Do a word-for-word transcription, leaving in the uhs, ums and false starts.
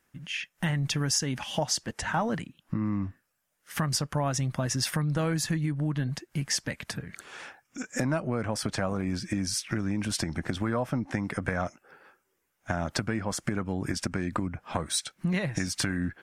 and to receive hospitality mm. from surprising places, from those who you wouldn't expect to. And that word hospitality is, is really interesting because we often think about uh, to be hospitable is to be a good host. Yes. Is to